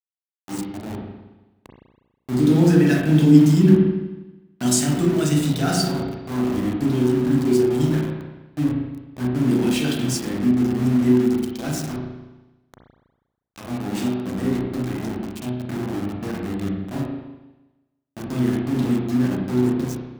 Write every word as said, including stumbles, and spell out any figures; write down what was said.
Notamment, vous avez la chondroïtine. Alors, c'est un peu moins efficace. Il y a les chondroïtine glucosamine. Les recherches disent que la glucosamine est plus efficace. Les gens connaissent les compétences. Il y a la chondroïtine, la chondroïtine.